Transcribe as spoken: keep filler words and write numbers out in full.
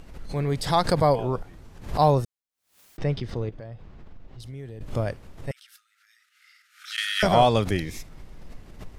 when we talk about all, r- all of thank you, Felipe. He's muted, but thank you, Felipe. All of these.